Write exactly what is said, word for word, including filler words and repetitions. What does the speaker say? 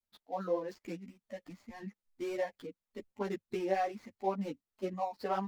colores, que grita, que se altera, que te puede pegar y se pone, que no se va